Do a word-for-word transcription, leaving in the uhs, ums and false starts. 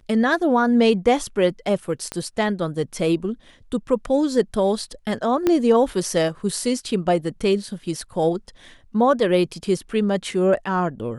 Another one made desperate efforts to stand on the table, to propose a toast, and only the officer, who seized him by the tails of his coat, moderated his premature ardor.